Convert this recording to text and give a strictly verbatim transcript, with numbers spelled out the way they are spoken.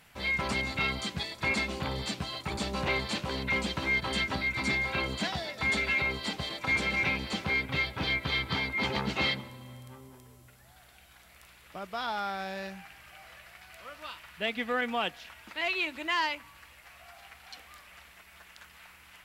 Bye-bye. Thank you very much. Thank you. Good night.